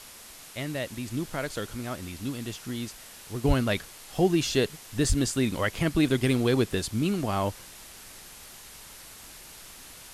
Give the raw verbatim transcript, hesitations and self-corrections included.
and that these new products are coming out in these new industries, we're going like, holy shit, this is misleading, or I can't believe they're getting away with this. Meanwhile,